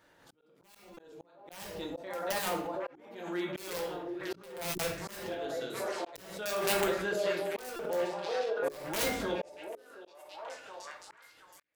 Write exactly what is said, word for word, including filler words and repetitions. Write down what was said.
But the problem is what God can tear down, what we can rebuild through our prejudices. And so there was this incredible racial